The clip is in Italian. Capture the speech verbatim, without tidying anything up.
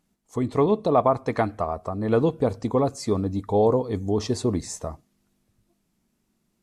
Fu introdotta la parte cantata, nella doppia articolazione di coro e voce solista.